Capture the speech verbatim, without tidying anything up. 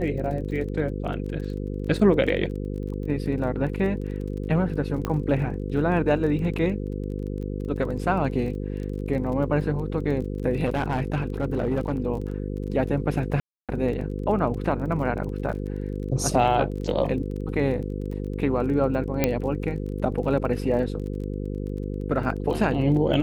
y dijeras esto y esto y esto antes. Eso es lo que haría yo. Sí, sí, la verdad es que es una situación compleja. Yo la verdad le dije que lo que pensaba, que, que no me parece justo que te dijera a estas alturas de la vida cuando ya te empezaste a enamorar de ella. O no, a gustar, no enamorar, a gustar. Exacto. Él dijo que, que igual lo iba a hablar con ella porque tampoco le parecía eso. Pero ajá, o sea, muy bueno.